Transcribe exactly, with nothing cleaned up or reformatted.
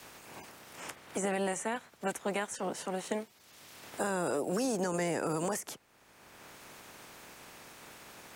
Isabelle Lasserre, votre regard sur, sur le film? euh, Oui, non mais euh, moi ce qui...